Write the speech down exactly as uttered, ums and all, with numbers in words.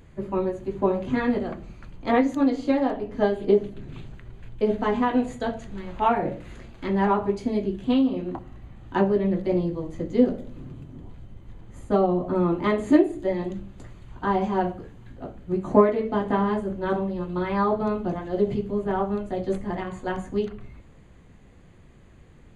performance before in Canada. And I just want to share that because if, if I hadn't stuck to my heart and that opportunity came, I wouldn't have been able to do it. So, um, and since then, I have recorded batas not only on my album, but on other people's albums. I just got asked last week